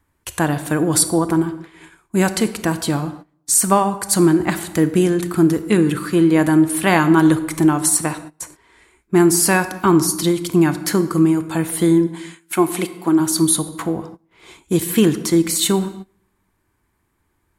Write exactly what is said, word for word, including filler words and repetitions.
för åskådarna, och jag tyckte att jag, svagt som en efterbild, kunde urskilja den fräna lukten av svett med en söt anstrykning av tuggummi och parfym från flickorna som såg på, i filttygskjol